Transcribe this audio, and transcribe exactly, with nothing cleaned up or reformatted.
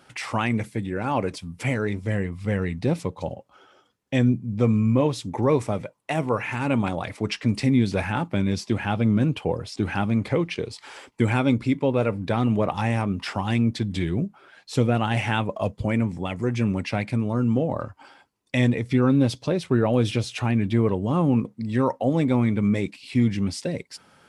trying to figure out, it's very, very, very difficult. And the most growth I've ever had in my life, which continues to happen, is through having mentors, through having coaches, through having people that have done what I am trying to do, so that I have a point of leverage in which I can learn more. And if you're in this place where you're always just trying to do it alone, you're only going to make huge mistakes.